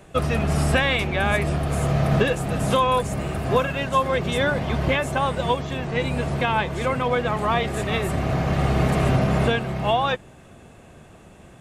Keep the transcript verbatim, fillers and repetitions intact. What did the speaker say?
Looks insane, guys. This, so what it is over here, you can't tell if the ocean is hitting the sky. We don't know where the horizon is. So all